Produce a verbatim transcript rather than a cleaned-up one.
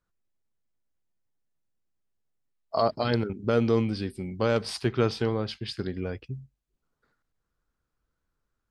A- aynen. Ben de onu diyecektim. Bayağı bir spekülasyona ulaşmıştır illaki.